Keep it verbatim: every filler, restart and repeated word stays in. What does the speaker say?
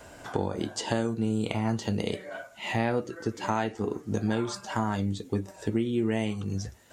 boy Tony Anthony held the title the most times with three reigns.